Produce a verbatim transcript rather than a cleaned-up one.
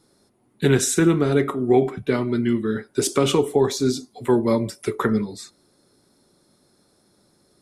In a cinematic rope-down maneuver, the Special Forces overwhelmed the criminals.